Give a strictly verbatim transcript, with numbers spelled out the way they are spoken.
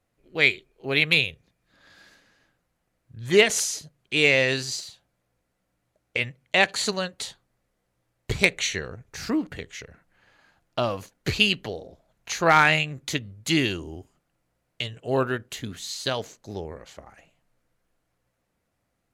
Wait, what do you mean? This is an excellent picture, true picture, of people trying to do in order to self-glorify.